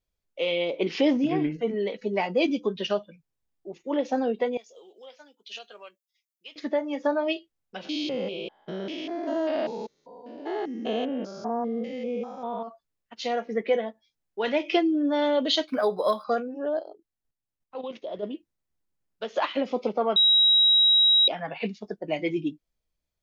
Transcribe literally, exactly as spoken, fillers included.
آه، الفيزياء جميل. في ال- في الاعدادي كنت شاطر، وفي اولى ثانوي تانية اولى ثانوي كنت شاطره برضه. جيت في تانية ثانوي مفيش، محدش يعرف يذاكرها. ولكن آه، بشكل او باخر آه، حولت ادبي. بس احلى فتره طبعا، انا بحب فتره الاعدادي دي.